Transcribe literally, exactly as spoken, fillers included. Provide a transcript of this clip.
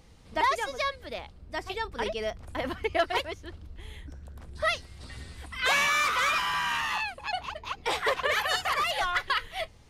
ダッシュジャンプでダッシュジャンプでいける。あ、やばいやばいやばい。はい。ああ、誰？何じゃないよ。